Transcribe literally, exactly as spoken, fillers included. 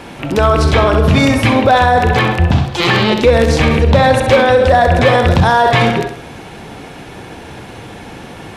Now she's gonna feel so bad. I guess she's the best girl that you ever had.